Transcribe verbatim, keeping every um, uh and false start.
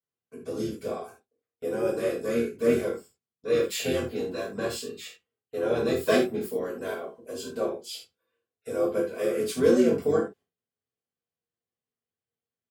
and believe God. You know, and they, they, they have they have championed that message, you know, and they thank me for it now as adults, you know, but it's really important